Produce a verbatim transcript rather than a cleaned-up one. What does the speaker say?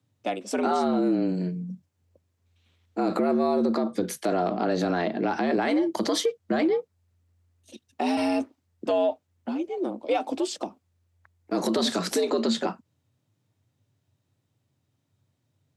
たり、それもあ、うん、あクラブワールドカップっつったらあれじゃない、らえ来年今年来年えー、っと来年なのか、いや今年か、あ今年か、普通に今年か。